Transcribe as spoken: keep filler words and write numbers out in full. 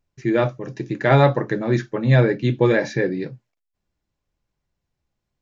ciudad fortificada porque no disponía de equipo de asedio.